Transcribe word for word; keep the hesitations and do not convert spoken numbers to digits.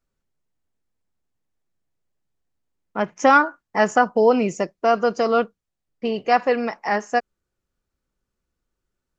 अच्छा, ऐसा हो नहीं सकता, तो चलो ठीक है फिर मैं ऐसा।